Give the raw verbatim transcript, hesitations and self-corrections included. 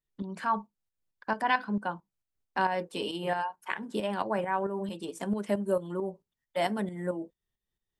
Ừm, không, có cái đó không cần. Ờ, chị, ờ, sẵn chị đang ở quầy rau luôn thì chị sẽ mua thêm gừng luôn để mình luộc.